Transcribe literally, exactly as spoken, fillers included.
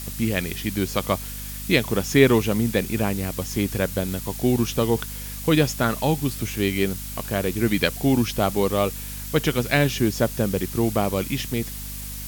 a pihenés időszaka. Ilyenkor a szélrózsa minden irányába szétrebbennek a kórustagok, hogy aztán augusztus végén, akár egy rövidebb kórustáborral, vagy csak az első szeptemberi próbával ismét